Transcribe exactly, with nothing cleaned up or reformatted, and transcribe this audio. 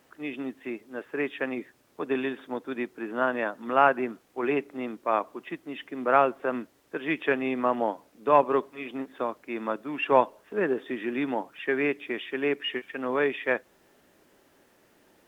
v knjižnici na srečanjih. Podelili smo tudi priznanja mladim, poletnim pa počitniškim bralcem. Tržičani imamo dobro knjižnico, ki ima dušo. Seveda si želimo še večje, še lepše, še novejše.